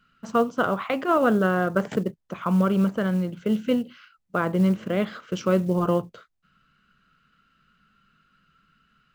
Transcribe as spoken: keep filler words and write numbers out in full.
صلصة او حاجة، ولا بس بتحمري مثلا الفلفل وبعدين الفراخ في شوية بهارات؟